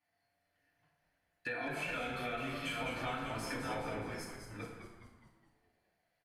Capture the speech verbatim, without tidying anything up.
Der Aufstand war nicht spontan ausgebrochen.